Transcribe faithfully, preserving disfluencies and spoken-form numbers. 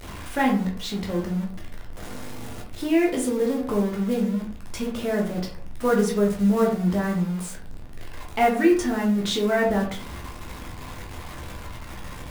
"Friend," she told him, "here is a little gold ring. Take care of it, for it is worth more than diamonds. Every time that you are about